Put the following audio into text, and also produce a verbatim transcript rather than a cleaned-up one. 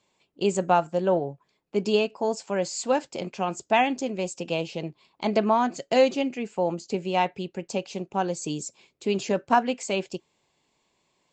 is above the law. The D A calls for a swift and transparent investigation and demands urgent reforms to V I P protection policies to ensure public safety